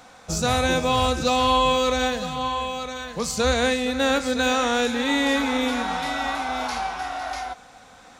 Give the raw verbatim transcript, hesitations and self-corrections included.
سر بازار حسین ابن علی